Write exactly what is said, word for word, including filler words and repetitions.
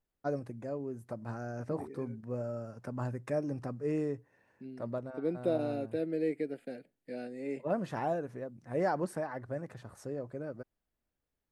بعد ما تتجوز، طب هتخطب، آه، طب هتتكلم، طب ايه؟ مم. طب انا طب انت آه، تعمل ايه كده فعلا؟ يعني ايه؟ والله مش عارف يا ابني. هي بص، هي عجباني كشخصية وكده،